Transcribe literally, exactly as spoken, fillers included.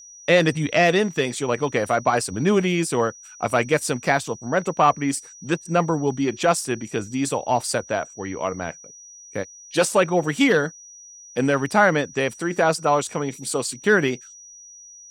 And if you add in things, you're like, okay, if I buy some annuities or if I get some cash flow from rental properties, this number will be adjusted because these will offset that for you automatically. Okay. Just like over here in their retirement, they have three thousand dollars coming from Social Security.